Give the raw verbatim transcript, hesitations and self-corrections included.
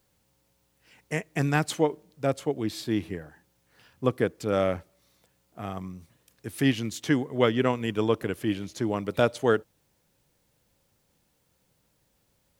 And, and that's what that's what we see here. Look at uh, um, Ephesians two. Well, you don't need to look at Ephesians two one, but that's where it